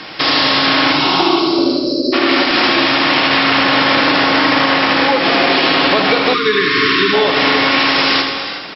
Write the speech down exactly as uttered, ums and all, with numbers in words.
Подготовились к ему.